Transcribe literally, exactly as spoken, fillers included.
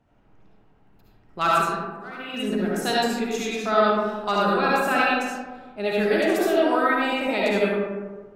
Lots of varieties and different scents you could choose from on their website. And if you're interested in ordering anything, I do have